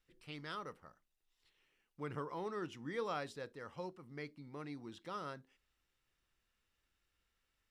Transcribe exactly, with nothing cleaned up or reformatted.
came out of her. When her owners realized that their hope of making money was gone,